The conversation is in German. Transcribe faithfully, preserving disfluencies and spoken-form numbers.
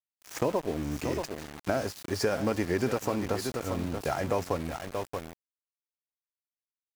Förderungen geht. Förderung. Na, es ist ja immer die Rede davon, dass ähm, der Einbau von